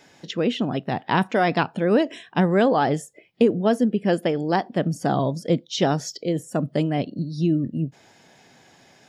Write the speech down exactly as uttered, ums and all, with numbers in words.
situation like that. After I got through it, I realized it wasn't because they let themselves. It just is something that you, you